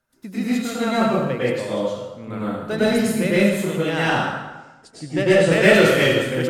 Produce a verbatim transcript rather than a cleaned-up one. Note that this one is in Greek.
Τη τρίτη χρονιά που παίξει τόσο. Δεν είναι στη δεύτερη χρονιά. Στο τέλος τέλος.